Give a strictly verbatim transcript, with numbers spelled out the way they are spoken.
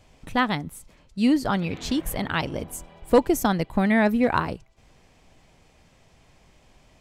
Clarins. Use on your cheeks and eyelids. Focus on the corner of your eye.